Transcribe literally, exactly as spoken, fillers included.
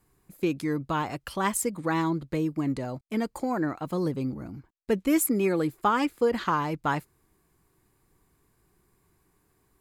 figure by a classic round bay window in a corner of a living room. But this nearly five foot high by